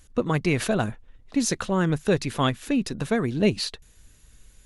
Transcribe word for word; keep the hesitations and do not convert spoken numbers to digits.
But my dear fellow, it is a climb of thirty-five feet at the very least.